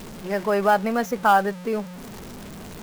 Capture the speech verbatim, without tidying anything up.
ये कोई बात नहीं, मैं सिखा देती हूँ।